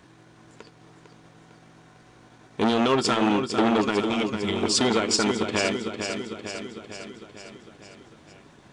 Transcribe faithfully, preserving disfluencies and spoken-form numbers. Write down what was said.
And you'll notice on the Windows ninety-eight, as soon as I send the tag,